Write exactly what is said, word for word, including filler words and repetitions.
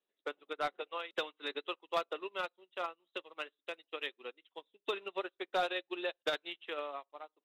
Pentru că dacă noi suntem înțelegători cu toată lumea, atunci nu se vor mai respecta nicio regulă. Nici constructorii nu vor respecta regulile, dar nici uh, aparatul